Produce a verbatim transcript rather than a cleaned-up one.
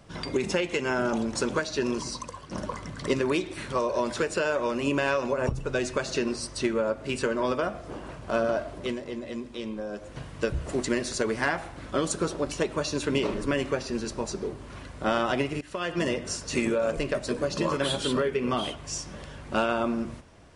We've taken um, some questions in the week, or on Twitter, or on email, and what to put those questions to uh, Peter and Oliver uh, in, in, in, in the, the forty minutes or so we have. I also, of course, want to take questions from you, as many questions as possible. Uh, I'm going to give you five minutes to uh, think up some questions, and then we'll have some roving mics. Um,